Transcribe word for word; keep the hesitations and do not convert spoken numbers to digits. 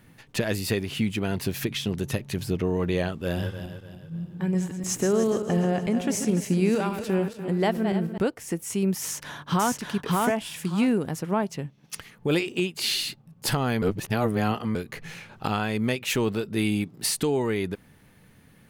to, as you say, the huge amount of fictional detectives that are already out there. And is it still uh, interesting for you after eleven books? It seems hard to keep it fresh for you as a writer. Well, each time I make sure that the story, the